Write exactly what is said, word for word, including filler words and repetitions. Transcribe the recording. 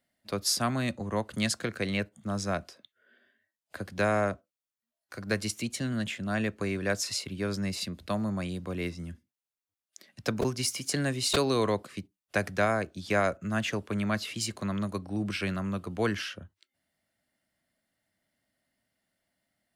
тот самый урок несколько лет назад, когда, когда действительно начинали появляться серьезные симптомы моей болезни. Это был действительно веселый урок, ведь тогда я начал понимать физику намного глубже и намного больше.